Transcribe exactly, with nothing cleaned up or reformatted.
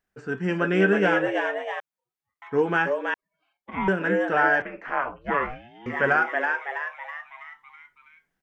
หนังสือพิมพ์วันนี้หรือยังรู้ไหมเรื่องนั้นกลายเป็นข่าวใหญ่ไปละ